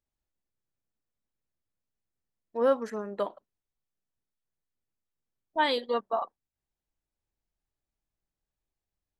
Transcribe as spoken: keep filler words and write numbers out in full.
我也不是很懂。换一个吧。